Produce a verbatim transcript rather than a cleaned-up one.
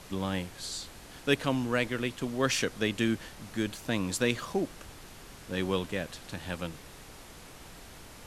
lives. They come regularly to worship. They do good things. They hope they will get to heaven.